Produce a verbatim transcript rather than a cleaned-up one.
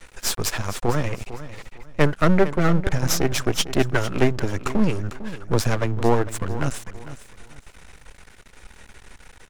This was halfway. An underground passage which did not lead to the Queen was having bored for nothing.